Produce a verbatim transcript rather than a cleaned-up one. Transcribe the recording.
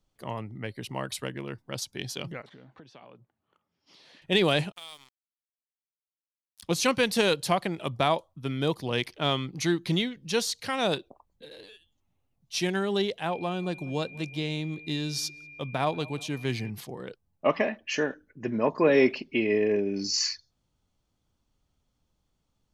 on Maker's Mark's regular recipe. So gotcha. Pretty solid. Anyway, um, let's jump into talking about the Milk Lake. Um, Drew, can you just kind of uh, generally outline like what the game is about? Like, what's your vision for it? Okay, sure. The Milk Lake is